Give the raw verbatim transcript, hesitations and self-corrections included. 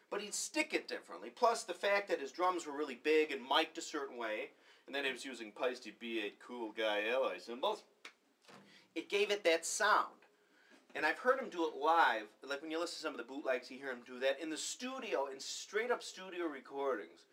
but he'd stick it differently. Plus the fact that his drums were really big and mic'd a certain way, and then he was using Paiste B eight cool guy alloy cymbals, it gave it that sound. And I've heard him do it live, like when you listen to some of the bootlegs, you hear him do that in the studio, in straight up studio recordings.